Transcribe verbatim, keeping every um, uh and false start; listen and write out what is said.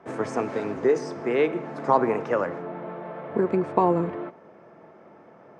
For something this big, it's probably gonna kill her. We're being followed.